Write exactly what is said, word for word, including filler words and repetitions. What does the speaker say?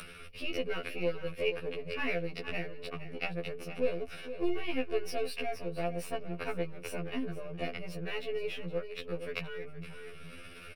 He did not feel that they could entirely depend on an evidence of Will, who may have been so startled by the sudden coming of some animal that his imagination worked overtime.